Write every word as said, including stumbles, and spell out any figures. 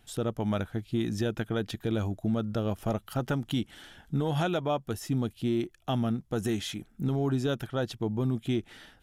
سره په مرخه کې زیاته کړه چې کله حکومت دغه فرق ختم کړي نو هله به په سیمه کې امن پځې شي. نو وړي زیاته کړه چې په بنو کې